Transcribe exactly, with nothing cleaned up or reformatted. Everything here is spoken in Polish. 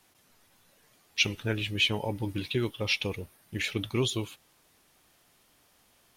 "Przemknęliśmy się obok wielkiego klasztoru i wśród gruzów."